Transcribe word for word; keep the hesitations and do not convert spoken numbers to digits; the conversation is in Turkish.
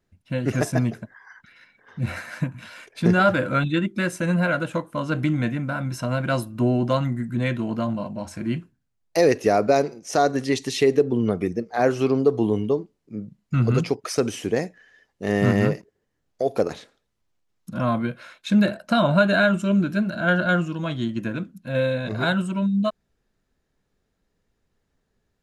Ke- Kesinlikle. Şimdi abi öncelikle senin herhalde çok fazla bilmediğin ben bir sana biraz doğudan Gü- Güneydoğu'dan bah- bahsedeyim. Evet ya, ben sadece işte şeyde bulunabildim. Erzurum'da bulundum. Hı O da hı. çok kısa bir süre. Hı hı. Ee, O kadar. Abi şimdi tamam hadi Erzurum dedin. Er, Erzurum'a gi- gidelim. Ee, Hı hı. Erzurum'da